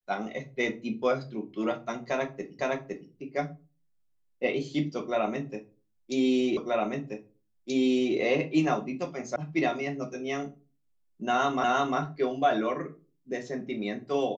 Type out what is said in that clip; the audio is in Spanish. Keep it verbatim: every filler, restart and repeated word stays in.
dan este tipo de estructuras tan caracter- características. Eh, Egipto, claramente. Y claramente. Y es inaudito pensar que las pirámides no tenían nada más, nada más que un valor de sentimiento